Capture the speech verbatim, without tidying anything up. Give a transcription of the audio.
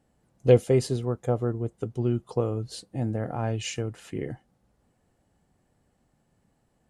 Their faces were covered with the blue clothes, and their eyes showed fear.